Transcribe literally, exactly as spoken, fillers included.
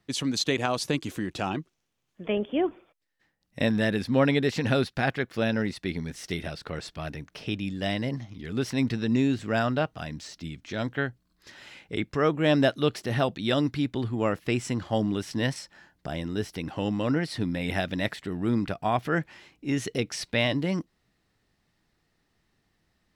It's from the State House. Thank you for your time. Thank you. And that is Morning Edition host Patrick Flannery speaking with State House correspondent Katie Lannon. You're listening to the News Roundup. I'm Steve Junker. A program that looks to help young people who are facing homelessness by enlisting homeowners who may have an extra room to offer is expanding.